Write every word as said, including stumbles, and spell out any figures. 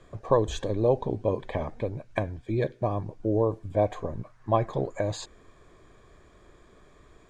approached a local boat captain and Vietnam War veteran Michael S.